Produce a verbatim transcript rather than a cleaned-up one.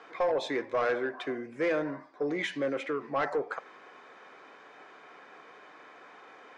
policy advisor to then Police Minister Michael